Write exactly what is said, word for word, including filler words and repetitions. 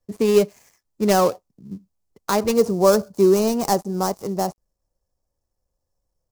see, you know, I think it's worth doing as much investment